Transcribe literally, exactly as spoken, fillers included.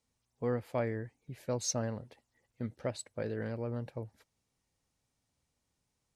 O'er a fire he fell silent, impressed by their elemental.